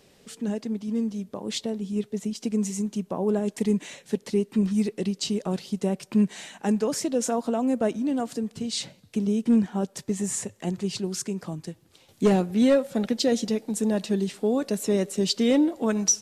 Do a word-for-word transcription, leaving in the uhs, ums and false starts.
Wir durften heute mit Ihnen die Baustelle hier besichtigen. Sie sind die Bauleiterin, vertreten hier Ricci Architekten. Ein Dossier, das auch lange bei Ihnen auf dem Tisch gelegen hat, bis es endlich losgehen konnte. Ja, wir von Ricci Architekten sind natürlich froh, dass wir jetzt hier stehen und